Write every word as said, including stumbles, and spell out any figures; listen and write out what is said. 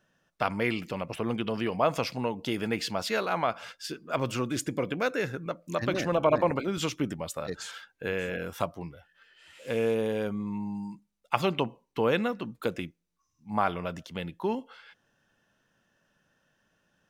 τα mail των αποστολών και των δύο ομάδων, θα σου πούνε: OK, δεν έχει σημασία, αλλά άμα από τους ρωτήσεις τι προτιμάτε, να, να ε, παίξουμε ναι, ένα παραπάνω ναι, παιχνίδι στο σπίτι μας, θα, ε, θα πούνε. Ε, αυτό είναι το, το ένα, το κάτι μάλλον αντικειμενικό.